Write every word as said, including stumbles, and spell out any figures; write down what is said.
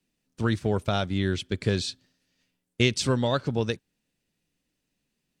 three, four, five years, because it's remarkable that